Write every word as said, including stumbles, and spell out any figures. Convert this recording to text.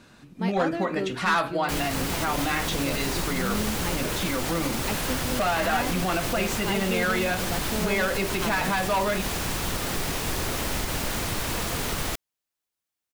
My more important that you have one than how matching it is for your, you know, to your room. But uh, you want to place it in an area where if the cat has already